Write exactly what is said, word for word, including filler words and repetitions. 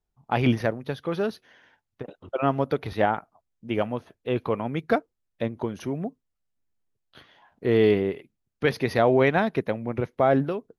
agilizar muchas cosas, tener una moto que sea, digamos, económica en consumo, eh, pues que sea buena, que tenga un buen respaldo